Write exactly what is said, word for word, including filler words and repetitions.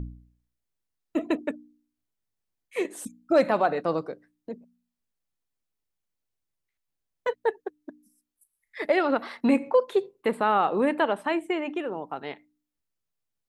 すっごい束で届く。え、でもさ、根っこ切ってさ、植えたら再生できるのかね？